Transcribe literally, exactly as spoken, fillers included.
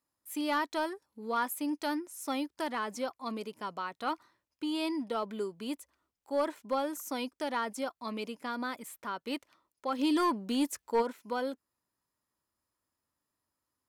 Seattle, Washington, संयुक्त राज्य अमेरिकाबाट पिएनडब्लुबिच कोर्फबल संयुक्त राज्य अमेरिकामा स्थापित पहिलो बिच कोर्फबल